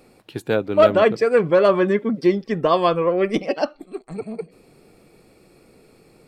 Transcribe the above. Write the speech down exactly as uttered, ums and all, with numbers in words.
chestia aia de lemn. Bă, dar ce rebel a venit cu Genki Dama în România?